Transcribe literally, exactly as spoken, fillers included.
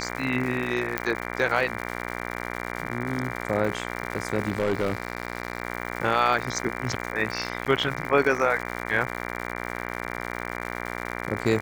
Das ist die... der, der Rhein. Hm, falsch. Das wäre die Wolga. Ah, ich hab's gewusst. Ich wollte schon die Wolga sagen, ja. Okay.